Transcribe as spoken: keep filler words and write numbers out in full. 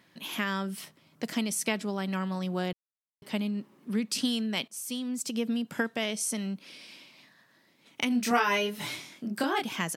have the kind of schedule I normally would, the kind of routine that seems to give me purpose and and drive. God has